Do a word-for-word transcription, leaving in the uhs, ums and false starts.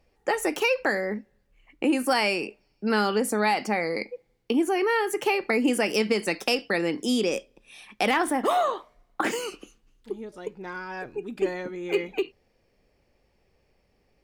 that's a caper. And he's like, no, this is a rat turd. And he's like, no, it's a caper. He's like, if it's a caper, then eat it. And I was like, oh. He was like, nah, we good over here.